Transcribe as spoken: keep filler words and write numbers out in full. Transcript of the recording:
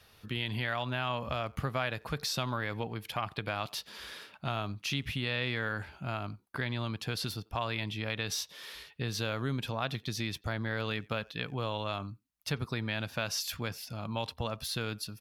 being here. I'll now uh, provide a quick summary of what we've talked about. Um, G P A, or um, granulomatosis with polyangiitis, is a rheumatologic disease primarily, but it will um, typically manifest with uh, multiple episodes of